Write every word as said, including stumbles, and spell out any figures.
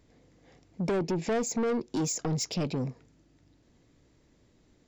The divestment is on schedule.